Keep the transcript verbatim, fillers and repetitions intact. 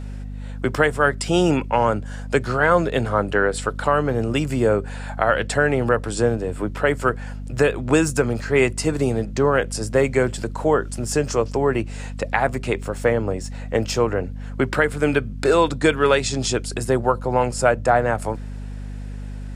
We pray for our team on the ground in Honduras, for Carmen and Livio, our attorney and representative. We pray for the wisdom and creativity and endurance as they go to the courts and central authority to advocate for families and children. We pray for them to build good relationships as they work alongside D I N A F.